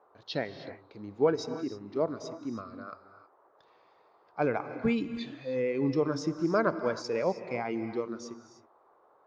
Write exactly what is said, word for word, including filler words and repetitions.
per cento che mi vuole sentire un giorno a settimana. Allora, qui eh, un giorno a settimana può essere o che hai un giorno a settimana